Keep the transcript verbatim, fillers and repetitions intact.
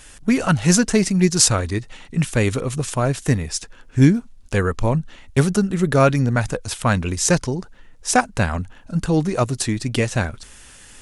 We unhesitatingly decided in favour of the five thinnest, who, thereupon, evidently regarding the matter as finally settled, sat down and told the other two to get out.